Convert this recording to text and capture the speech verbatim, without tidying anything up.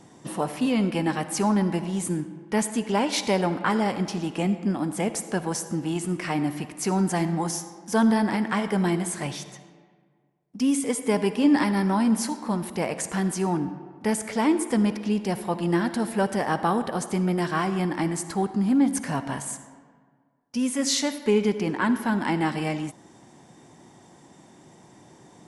vor vielen Generationen bewiesen, dass die Gleichstellung aller intelligenten und selbstbewussten Wesen keine Fiktion sein muss, sondern ein allgemeines Recht. Dies ist der Beginn einer neuen Zukunft der Expansion. Das kleinste Mitglied der Froginator-Flotte erbaut aus den Mineralien eines toten Himmelskörpers. Dieses Schiff bildet den Anfang einer Realisierung